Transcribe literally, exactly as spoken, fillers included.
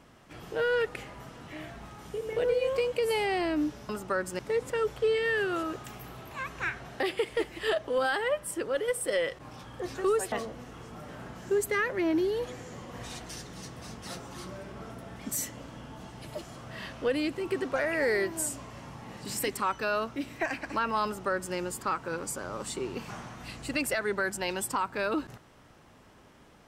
Look. What do you think of them? Mom's bird's name. They're so cute. What? What is it? Who's that? Who's that, Randy? What do you think of the birds? Did you say Taco? Yeah. My mom's bird's name is Taco, so she she thinks every bird's name is Taco.